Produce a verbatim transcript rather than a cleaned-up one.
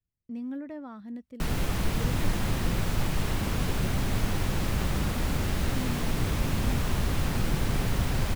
നിങ്ങളുടെ വാഹനത്തിലെ സുരക്ഷാ